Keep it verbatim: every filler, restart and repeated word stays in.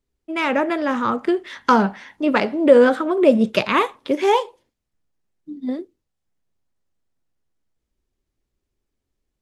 nào đó, nên là họ cứ ờ như vậy cũng được, không vấn đề gì cả, kiểu thế. Ừ.